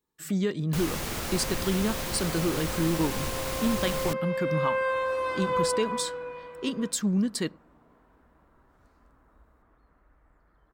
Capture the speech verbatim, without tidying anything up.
fire enheder, eskadriller, som det hedder i flyvevåben, i en ring rundt om København. En på Stevns, en ved Tune tæt